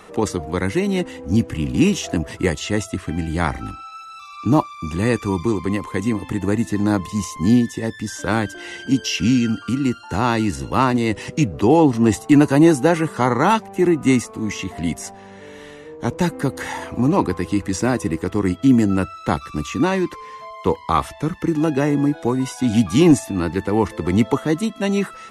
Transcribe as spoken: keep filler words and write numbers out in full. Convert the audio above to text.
способ выражения неприличным и отчасти фамильярным. Но для этого было бы необходимо предварительно объяснить и описать и чин, и лета, и звание, и должность, и, наконец, даже характеры действующих лиц. А так как много таких писателей, которые именно так начинают, то автор предлагаемой повести единственно для того, чтобы не походить на них,